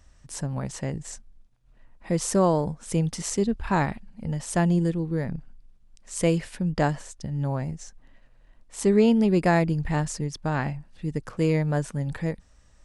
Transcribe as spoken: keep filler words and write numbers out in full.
somewhere says. Her soul seemed to sit apart in a sunny little room, safe from dust and noise, serenely regarding passers-by through the clear muslin curtain.